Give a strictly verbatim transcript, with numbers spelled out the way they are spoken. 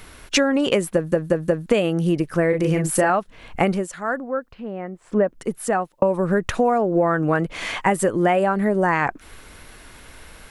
Journey is the, the, the, the thing, he declared to himself, and his hard-worked hand slipped itself over her toil-worn one as it lay on her lap.